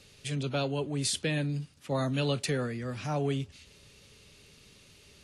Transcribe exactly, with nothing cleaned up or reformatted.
about what we spend for our military or how we